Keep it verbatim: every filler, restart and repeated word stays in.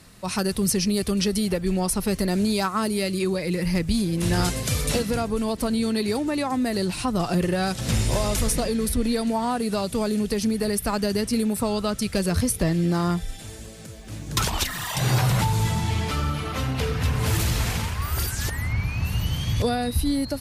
وحدة سجنية جديدة بمواصفات أمنية عالية لإيواء الإرهابيين. إضراب وطني اليوم لعمال الحظائر. وفصائل سوريا معارضة تعلن تجميد الاستعدادات لمفاوضات كازاخستان. وفي